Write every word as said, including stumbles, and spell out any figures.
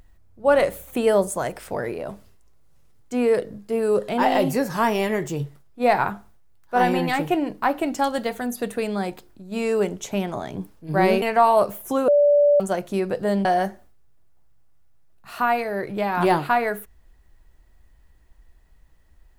what it feels like for you. Do you do any? I, I just high energy. Yeah, but high I mean, energy. I can I can tell the difference between like you and channeling, mm-hmm. right? It all flew sounds like you, but then the higher, yeah, yeah. higher.